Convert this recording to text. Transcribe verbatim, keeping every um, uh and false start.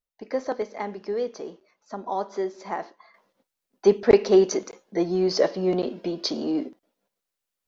Because of its ambiguity, some authors have deprecated the use of unit B T U.